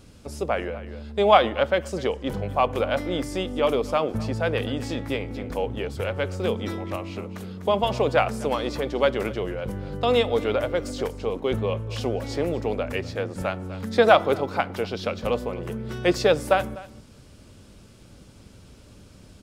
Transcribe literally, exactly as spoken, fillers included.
四百元。另外，与 F X 九一同发布的 F E C 一六三五 T 三点一 G 电影镜头也随 F X 六一同上市，官方售价四万一千九百九十九元。当年我觉得 F X 九这个规格是我心目中的 A 七 S 三，现在回头看，这是小瞧了索尼 A 七 S 三。